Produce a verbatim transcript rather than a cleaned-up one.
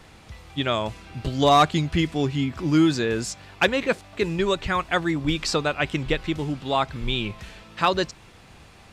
you know, blocking people he loses. I make a fucking new account every week so that I can get people who block me. How the